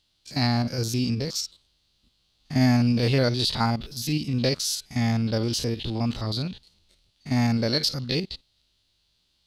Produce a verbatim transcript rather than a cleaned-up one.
and a z index, and here I'll just type z index and I will set it to one thousand, and let's update.